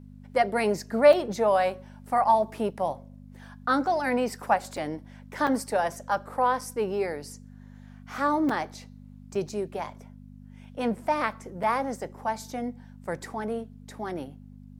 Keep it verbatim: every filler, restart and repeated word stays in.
that brings great joy for all people. Uncle Ernie's question comes to us across the years. How much did you get? In fact, that is a question for twenty twenty.